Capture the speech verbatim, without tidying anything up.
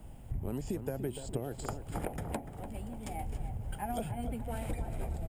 Let me see if that bitch starts. Okay, you do that. I don't, I don't think why.